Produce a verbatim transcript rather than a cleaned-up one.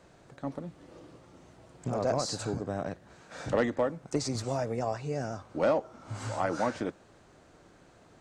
the company? No, I'd like to talk about it. I beg your pardon? This is why we are here. Well, I want you to